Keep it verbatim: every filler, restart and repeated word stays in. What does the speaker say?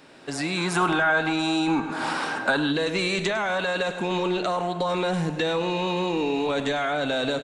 العزيز العليم الذي جعل لكم الأرض مهدا وجعل لكم